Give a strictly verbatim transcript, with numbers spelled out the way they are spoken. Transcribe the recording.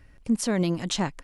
concerning a check.